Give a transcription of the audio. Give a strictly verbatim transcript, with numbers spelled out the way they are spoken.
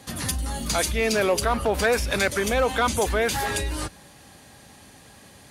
aquí en el Ocampo Fest, en el primer Ocampo Fest.